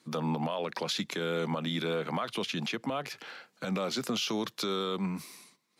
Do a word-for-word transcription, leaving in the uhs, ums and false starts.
de normale klassieke manier gemaakt, zoals je een chip maakt. En daar zit een soort uh,